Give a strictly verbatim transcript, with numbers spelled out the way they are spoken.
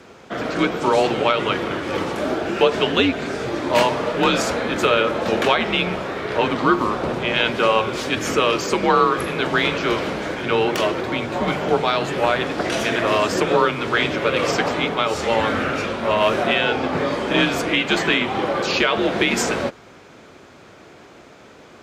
To it for all the wildlife and everything. But the lake um, was, it's a, a widening of the river, and um, it's uh, somewhere in the range of, you know, uh, between two and four miles wide, and uh, somewhere in the range of, I think, six to eight miles long. Uh, and it is a, just a shallow basin.